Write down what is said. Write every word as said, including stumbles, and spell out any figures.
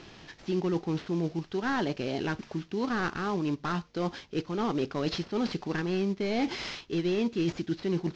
singolo consumo culturale, che la cultura ha un impatto economico e ci sono sicuramente eventi e istituzioni culturali